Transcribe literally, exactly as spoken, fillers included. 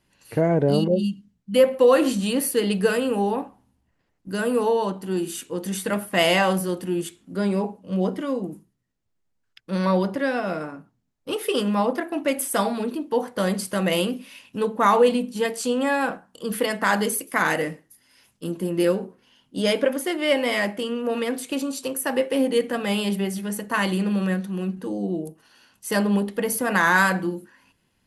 Caramba, E depois disso, ele ganhou, ganhou outros, outros troféus, outros, ganhou um outro, uma outra, enfim, uma outra competição muito importante também, no qual ele já tinha enfrentado esse cara, entendeu? E aí, pra você ver, né, tem momentos que a gente tem que saber perder também. Às vezes você tá ali num momento muito, sendo muito pressionado.